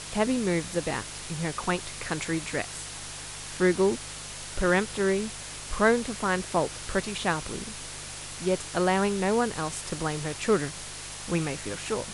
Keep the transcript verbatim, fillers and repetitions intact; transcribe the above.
Tabby moves about in her quaint country dress, frugal, peremptory, prone to find fault pretty sharply, yet allowing no one else to blame her children, we may feel sure.